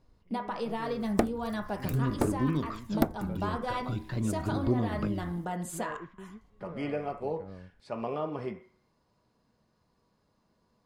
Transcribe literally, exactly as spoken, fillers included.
Napairali ng diwa ng pagkakaisa at mag-ambagan sa kaunlaran ng bansa. Kabilang ako sa mga mahigpit